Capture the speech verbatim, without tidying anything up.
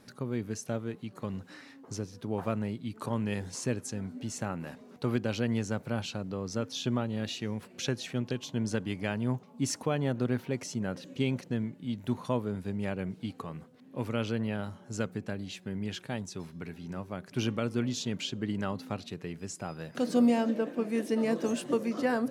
dodatkowej wystawy ikon zatytułowanej Ikony sercem pisane. To wydarzenie zaprasza do zatrzymania się w przedświątecznym zabieganiu i skłania do refleksji nad pięknym i duchowym wymiarem ikon. O wrażenia zapytaliśmy mieszkańców Brwinowa, którzy bardzo licznie przybyli na otwarcie tej wystawy. To, co miałam do powiedzenia, to już powiedziałam.